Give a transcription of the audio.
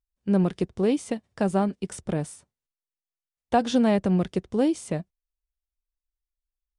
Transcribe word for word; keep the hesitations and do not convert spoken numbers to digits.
на маркетплейсе Казан Экспресс. Также на этом маркетплейсе